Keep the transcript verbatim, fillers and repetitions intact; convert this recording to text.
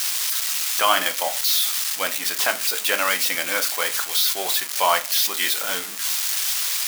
Dinobots, when his attempts at generating an earthquake was thwarted by Sludge's own.